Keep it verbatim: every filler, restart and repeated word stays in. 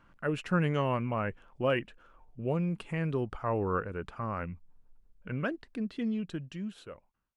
I was turning on my light one candle power at a time, and meant to continue to do so.